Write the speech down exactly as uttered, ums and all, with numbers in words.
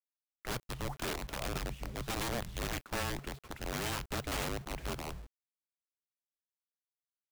Dort besuchte er unter anderem Jerusalem, Jericho, das Tote Meer, Babylon und Hebron.